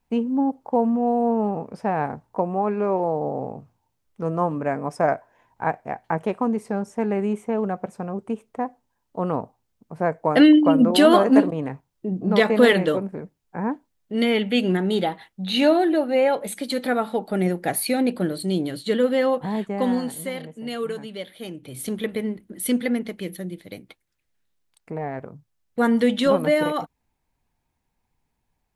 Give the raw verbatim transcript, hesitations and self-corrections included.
Autismo, ¿cómo, o sea, cómo lo, lo nombran? O sea, ¿a, a- a qué condición se le dice una persona autista o no? O sea, cuan- Mm, cuando uno Yo, mm, determina, de no tiene acuerdo. condición. Ajá, Nel Bigman, mira, yo lo veo, es que yo trabajo con educación y con los niños, yo lo veo ah, como un ya, ser imagínese. Ajá, neurodivergente, simplemente, simplemente piensan diferente. claro. Cuando yo Bueno, sí, veo